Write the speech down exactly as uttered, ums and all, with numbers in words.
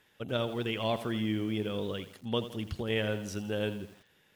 whatnot, where they offer you, you know, like monthly plans, and then